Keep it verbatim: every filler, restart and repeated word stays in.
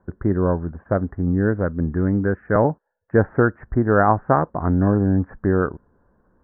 with Peter over the seventeen years I've been doing this show. Just search Peter Alsop on Northern Spirit.